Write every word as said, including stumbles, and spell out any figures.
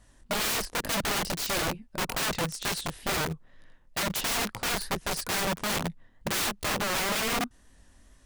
They asked the company to tea, acquaintance just a few, and chatted close with this guy in point, not Double Romeo.